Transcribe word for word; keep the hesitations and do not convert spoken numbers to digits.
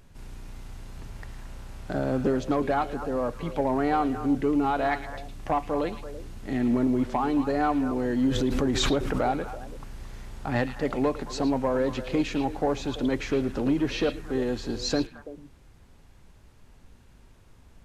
Uh, there's no doubt that there are people around who do not act properly, and when we find them, we're usually pretty swift about it. I had to take a look at some of our educational courses to make sure that the leadership is, is sensitive.